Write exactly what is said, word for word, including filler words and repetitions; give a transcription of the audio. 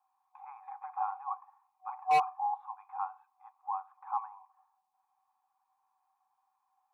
case if we found it, but it's also because it was coming